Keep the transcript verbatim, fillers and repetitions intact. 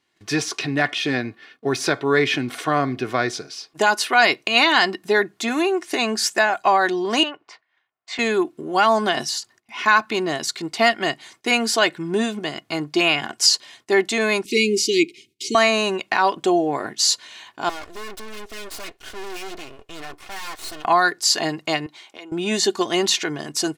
disconnection or separation from devices. That's right. And they're doing things that are linked to wellness, happiness, contentment, things like movement and dance. They're doing things like playing outdoors. Uh, they're doing things like creating, you know, crafts and arts and, and, and musical instruments and